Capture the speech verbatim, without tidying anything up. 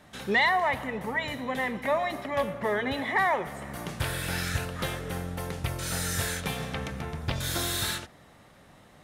Now I can breathe when I'm going through a burning house.